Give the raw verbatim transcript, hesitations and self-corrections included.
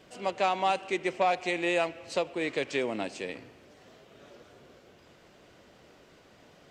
मकामात के दिफा के लिए हम सबको इकट्ठे होना चाहिए।